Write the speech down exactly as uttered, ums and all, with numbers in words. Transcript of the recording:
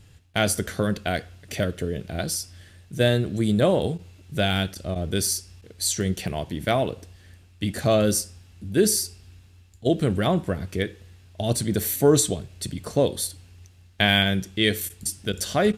as the current character in S, then we know that uh, this string cannot be valid, because this open round bracket ought to be the first one to be closed. And if the type